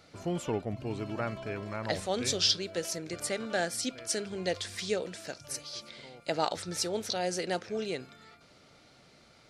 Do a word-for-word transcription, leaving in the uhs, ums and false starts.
Alfonso lo compose durante una notte. Alfonso schrieb es im Dezember siebzehnhundertvierundvierzig. Er war auf Missionsreise in Apulien.